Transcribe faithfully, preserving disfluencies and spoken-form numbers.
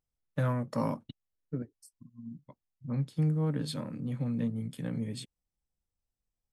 え、なんか、なんかランキングあるじゃん。日本で人気のミュージ